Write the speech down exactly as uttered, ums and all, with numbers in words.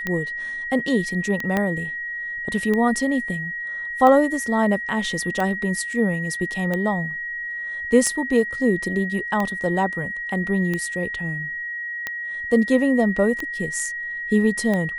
wood, and eat and drink merrily. But if you want anything, follow this line of ashes which I have been strewing as we came along. This will be a clue to lead you out of the labyrinth and bring you straight home." Then giving them both a kiss, he returned